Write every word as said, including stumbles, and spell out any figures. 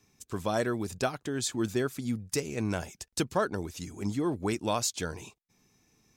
Provider with doctors who are there for you day and night to partner with you in your weight loss journey.